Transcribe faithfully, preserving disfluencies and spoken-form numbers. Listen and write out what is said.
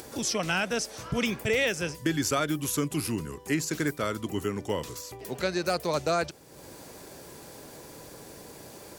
impulsionadas por empresas. Belisário dos Santos Júnior, ex-secretário do governo Covas. O candidato Haddad